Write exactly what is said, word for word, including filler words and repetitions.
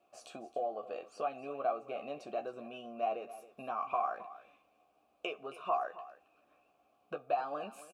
to all of it. So I knew what I was getting into. That doesn't mean that it's not hard. It was hard. The balance